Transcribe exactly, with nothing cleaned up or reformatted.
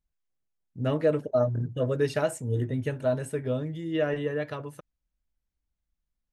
Não quero falar, mas só vou deixar assim. Ele tem que entrar nessa gangue e aí ele acaba